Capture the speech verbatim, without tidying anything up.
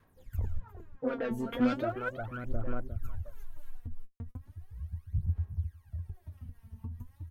What does it matter? matter, matter, matter.